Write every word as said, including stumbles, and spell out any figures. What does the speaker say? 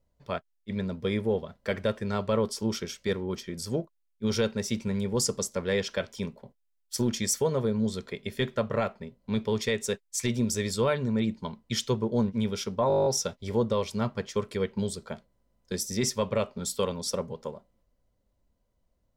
именно боевого, когда ты наоборот слушаешь в первую очередь звук и уже относительно него сопоставляешь картинку. В случае с фоновой музыкой эффект обратный. Мы, получается, следим за визуальным ритмом, и чтобы он не вышибался, его должна подчеркивать музыка. То есть здесь в обратную сторону сработало.